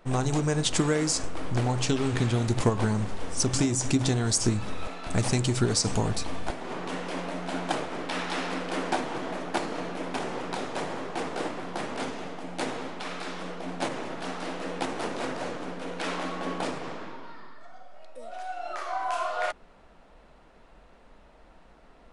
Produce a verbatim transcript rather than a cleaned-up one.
money we manage to raise, the more children can join the program. So please, give generously. I thank you for your support.